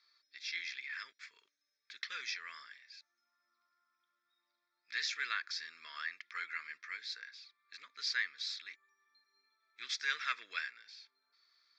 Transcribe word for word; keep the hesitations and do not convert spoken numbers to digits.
It's usually helpful to close your eyes. This relaxing mind programming process is not the same as sleep. You'll still have awareness,